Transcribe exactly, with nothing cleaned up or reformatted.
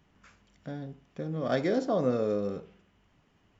I don't know I guess on a